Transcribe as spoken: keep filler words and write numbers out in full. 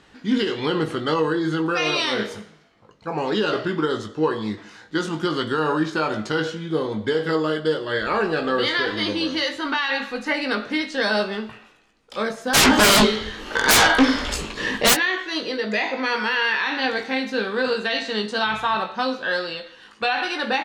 You hit women for no reason, bro. Like, come on, yeah, the people that are supporting you. Just because a girl reached out and touched you, you gonna deck her like that? Like, I ain't got no respect. Then I think he hit somebody for taking a picture of him or something. And I think in the back of my mind, I never came to the realization until I saw the post earlier. But I think in the back